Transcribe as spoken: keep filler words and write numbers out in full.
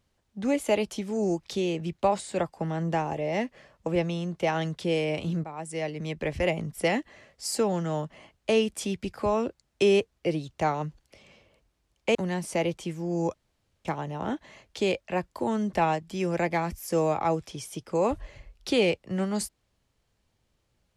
Due serie tivù che vi posso raccomandare, ovviamente anche in base alle mie preferenze, sono Atypical e Rita. È una serie tivù americana che racconta di un ragazzo autistico che nonostante